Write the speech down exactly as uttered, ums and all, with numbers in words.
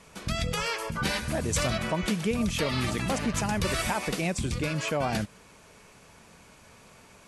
That is some funky game show music. Must be time for the Catholic Answers game show. I am